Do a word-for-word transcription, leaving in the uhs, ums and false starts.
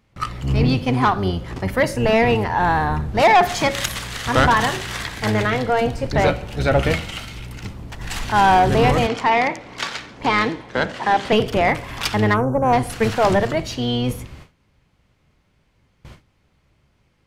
Maybe you can help me by first layering a layer of chips on okay. the bottom, and then I'm going to put... Is that, is that okay? Uh, layer the entire pan, okay. uh, plate there, and then I'm going to sprinkle a little bit of cheese.